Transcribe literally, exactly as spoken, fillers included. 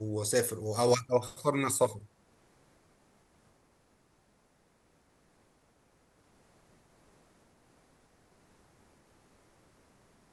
واسافر او او أو اختار من السفر.